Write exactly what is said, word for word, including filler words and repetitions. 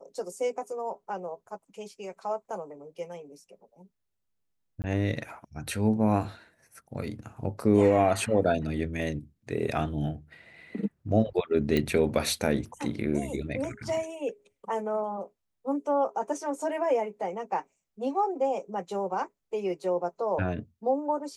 ちょっと生活の、あの、か形式が変わったのでも行けないんですけどね。えー、乗馬、すごいな。僕いやは将来の夢で、あの、モンゴルで乗馬したいってー、いういい、めっち夢があるんです。ゃいい。あの、本当私もそれはやりたい。なんか、日本で、まあ、乗馬っていう乗馬と、はい。モンゴル